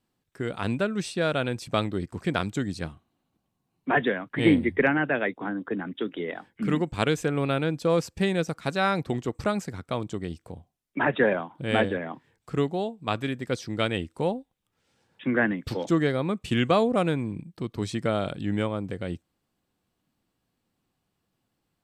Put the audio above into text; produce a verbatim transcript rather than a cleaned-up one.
그 안달루시아라는 지방도 있고 그게 남쪽이죠. 맞아요. 그게 예. 이제 그라나다가 있고 하는 그 남쪽이에요. 그리고 음. 바르셀로나는 저 스페인에서 가장 동쪽 프랑스 가까운 쪽에 있고. 맞아요. 예. 맞아요. 그리고 마드리드가 중간에 있고. 중간에 있고. 북쪽에 가면 빌바오라는 또 도시가 유명한 데가 있고.